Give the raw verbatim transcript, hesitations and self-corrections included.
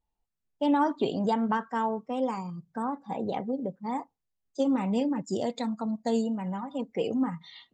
Cái nói chuyện dăm ba câu cái là có thể giải quyết được hết. Chứ mà nếu mà chỉ ở trong công ty mà nói theo kiểu mà